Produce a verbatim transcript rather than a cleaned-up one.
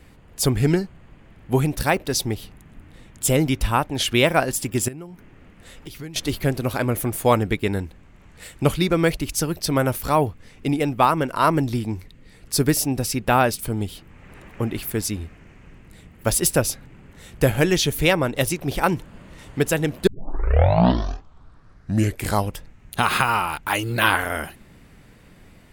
Zum Himmel? Wohin treibt es mich? Zählen die Taten schwerer als die Gesinnung? Ich wünschte, ich könnte noch einmal von vorne beginnen. Noch lieber möchte ich zurück zu meiner Frau, in ihren warmen Armen liegen, zu wissen, dass sie da ist für mich und ich für sie. Was ist das? Der höllische Fährmann, er sieht mich an, mit seinem D- Mir graut. Haha, ein Narr.